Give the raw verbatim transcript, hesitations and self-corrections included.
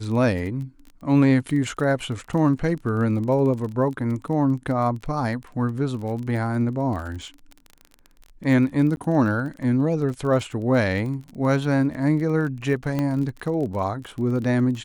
is laid, only a few scraps of torn paper and the bowl of a broken corn-cob pipe were visible behind the bars. And in the corner, and rather thrust away, was an angular japanned coal box with a damaged